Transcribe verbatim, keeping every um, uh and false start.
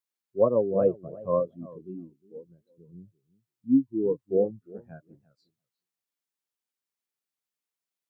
What a life I cause you to lead, poor Maximilian, you who are formed for happiness.